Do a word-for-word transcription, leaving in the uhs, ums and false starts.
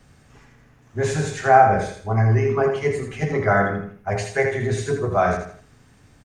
Missus Travis, when I leave my kids in kindergarten, I expect you to supervise them.